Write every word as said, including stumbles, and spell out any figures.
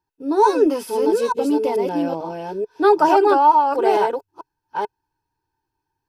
なんでそんなじっと見てんだよ。なんか変な、これ。